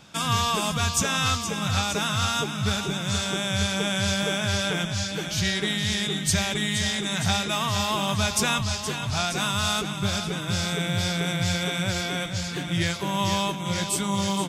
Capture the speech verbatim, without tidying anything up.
بتم حرم بدم شیرین ترین حلاوتم حرم بدم یه عمر تو